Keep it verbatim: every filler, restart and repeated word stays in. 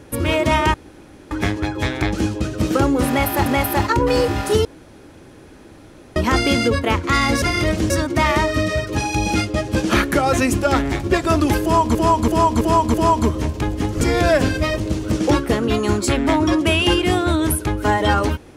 Esperar. Vamos nessa, nessa, amiguinho. Rápido pra ajudar. A casa está pegando fogo, fogo, fogo, fogo, fogo. Yeah. O caminhão de bombeiros, farol.